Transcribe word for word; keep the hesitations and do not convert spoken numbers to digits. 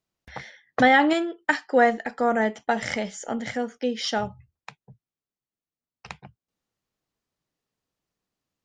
Mae angen agwedd agored barchus ond uchelgeisiol.